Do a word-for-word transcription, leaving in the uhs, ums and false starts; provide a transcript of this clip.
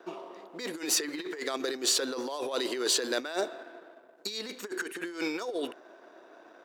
Bir gün sevgili Peygamberimiz sallallahu aleyhi ve selleme iyilik ve kötülüğün ne olduğunu